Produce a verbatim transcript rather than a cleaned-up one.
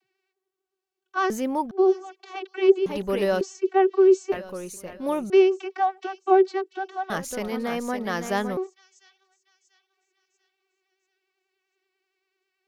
আজি মোক দিবলৈ অস্বীকাৰ কৰিছে। মোৰ বেংক একাউণ্টত পৰ্যাপ্ত ধন আছে নে নাই মই নাজানো।